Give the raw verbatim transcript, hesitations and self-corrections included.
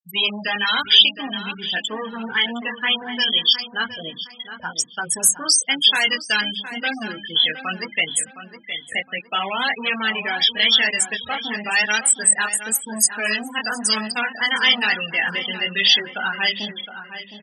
Wen danach schicken die Visitatoren einen geheimen Bericht nach Rom. Papst Franziskus entscheidet dann über mögliche Konsequenzen. Patrick Bauer, ehemaliger Sprecher des Betroffenenbeirats des Erzbistums Köln, hat am Sonntag eine Einladung der ermittelnden Bischöfe erhalten.